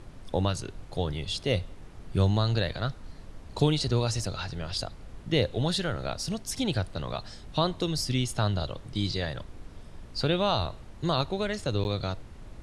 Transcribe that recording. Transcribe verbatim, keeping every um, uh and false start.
をまず購入してよんまんぐらいかな、購入して動画制作を始めました。で面白いのが、その次に買ったのがファントムスリースタンダード ディージェーアイ の。それはまあ憧れてた動画があっ